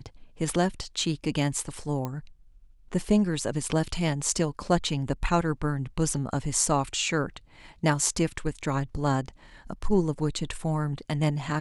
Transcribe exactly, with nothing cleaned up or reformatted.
his left cheek against the floor, the fingers of his left hand still clutching the powder-burned bosom of his soft shirt, now stiffed with dried blood, a pool of which had formed and then